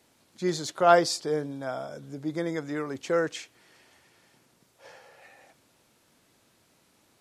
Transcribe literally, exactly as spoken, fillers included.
Jesus Christ in uh, the beginning of the early church,